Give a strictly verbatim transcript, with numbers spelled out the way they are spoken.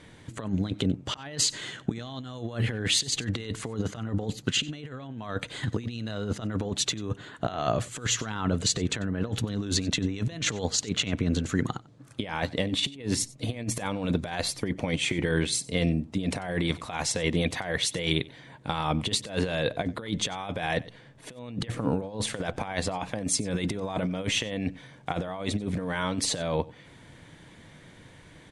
from Lincoln Pius. We all know what her sister did for the Thunderbolts, but she made her own mark, leading uh, the Thunderbolts to uh, first round of the state tournament, ultimately losing to the eventual state champions in Fremont. Yeah, and she is hands down one of the best three-point shooters in the entirety of Class A, the entire state. Um, just does a, a great job at filling different roles for that Pius offense. You know, they do a lot of motion. Uh, they're always moving around, so